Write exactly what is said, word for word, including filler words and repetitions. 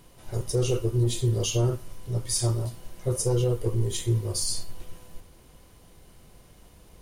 Harcerze podnieśli nosze. Napisane: harcerze podnieśli nos.